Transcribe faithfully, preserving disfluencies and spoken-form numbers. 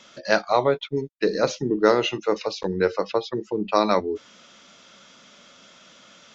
Erarbeitung der ersten bulgarischen Verfassung, der Verfassung von Tarnowo.